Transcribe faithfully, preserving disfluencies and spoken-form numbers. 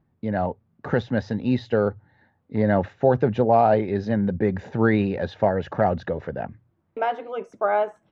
you know, Christmas and Easter, you know, Fourth of July is in the big three as far as crowds go for them. Magical Express